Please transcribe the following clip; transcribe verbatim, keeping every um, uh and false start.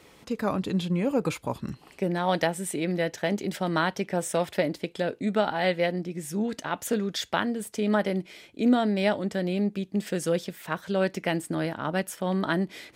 und Ingenieure gesprochen. Genau, und das ist eben der Trend. Informatiker, Softwareentwickler, überall werden die gesucht. Absolut spannendes Thema, denn immer mehr Unternehmen bieten für solche Fachleute ganz neue Arbeitsformen an.